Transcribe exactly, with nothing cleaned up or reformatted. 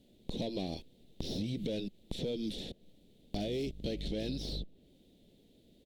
Komma sieben fünf bei Frequenz